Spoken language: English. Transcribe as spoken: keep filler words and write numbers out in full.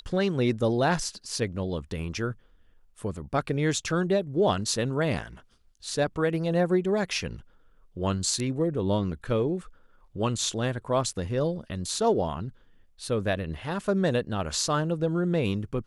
plainly the last signal of danger, for the buccaneers turned at once and ran, separating in every direction, one seaward along the cove, one slant across the hill, and so on, so that in half a minute not a sign of them remained but